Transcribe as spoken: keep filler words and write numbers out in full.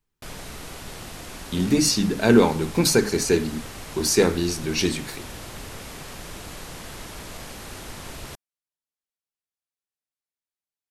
Il décide alors de consacrer sa vie au service de Jésus-Christ.